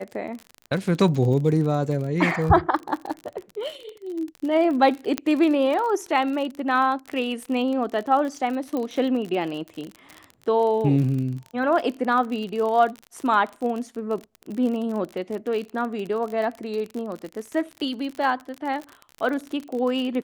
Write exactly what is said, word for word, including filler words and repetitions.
थे। यार फिर तो बहुत बड़ी बात है भाई ये तो। नहीं बट इतनी भी नहीं है, उस टाइम में इतना क्रेज नहीं होता था और उस टाइम में सोशल मीडिया नहीं थी, तो हम्म यू नो इतना वीडियो और स्मार्टफोन्स भी, भी नहीं होते थे, तो इतना वीडियो वगैरह क्रिएट नहीं होते थे, सिर्फ टीवी पे आते थे और उसकी कोई